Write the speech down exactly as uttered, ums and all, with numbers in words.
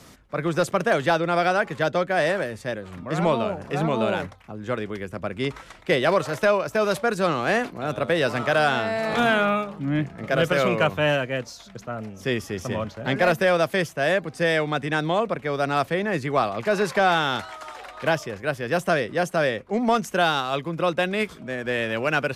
Perquè us desperteu ja d'una vegada, que ja toca, eh? Bé, cert, és molt d'hora, és molt d'hora. El Jordi avui que està per aquí. Què, llavors, esteu, esteu desperts o no, eh? Bueno, Trapelles, encara... Bueno, encara esteu... M'he pres un cafè d'aquests que estan, sí, sí, estan sí. bons, eh? Encara esteu de festa, eh? Potser heu matinat molt perquè heu d'anar a la feina, és igual. El cas és que... Gràcies, gràcies, ja està bé, ja està bé. Un monstre al control tècnic de, de, de buena persona.